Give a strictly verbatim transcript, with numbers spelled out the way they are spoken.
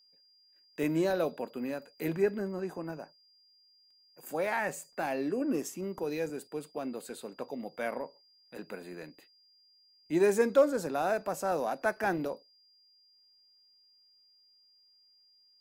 Tenía la oportunidad. El viernes no dijo nada. Fue hasta el lunes, cinco días después, cuando se soltó como perro el presidente. Y desde entonces se la ha pasado atacando